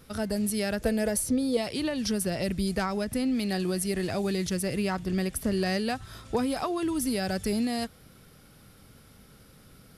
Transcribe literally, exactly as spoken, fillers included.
غدا زيارة رسمية إلى الجزائر بدعوة من الوزير الأول الجزائري عبد الملك سلال، وهي أول زيارة